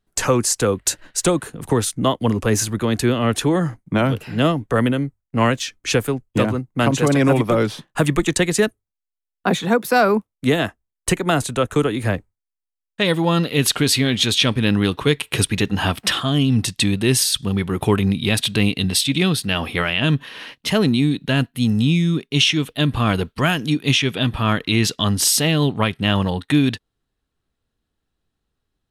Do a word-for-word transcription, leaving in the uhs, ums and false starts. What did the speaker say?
totes stoked. Stoke, of course, not one of the places we're going to on our tour. No. No, Birmingham, Norwich, Sheffield, yeah. Dublin, Manchester. I'm twenty in all of those. Bu- have you booked your tickets yet? I should hope so. Yeah. ticketmaster dot co dot uk. Hey everyone, it's Chris here, just jumping in real quick because we didn't have time to do this when we were recording yesterday in the studios. Now here I am telling you that the new issue of Empire, the brand new issue of Empire, is on sale right now and all good.